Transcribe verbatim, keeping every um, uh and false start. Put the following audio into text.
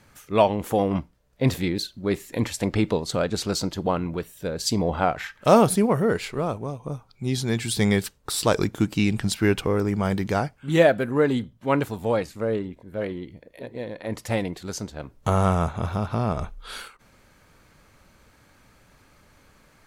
long form interviews with interesting people. So I just listened to one with uh, Seymour Hersh. Oh, Seymour Hersh. Wow, wow, wow. He's an interesting, if slightly kooky and conspiratorially minded guy. Yeah, but really wonderful voice. Very, very entertaining to listen to him. Ah, ha, ha, ha.